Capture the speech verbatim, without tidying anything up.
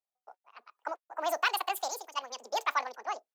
como resultado dessa transferência de quantidade de movimento de dentro para fora do volume de controle,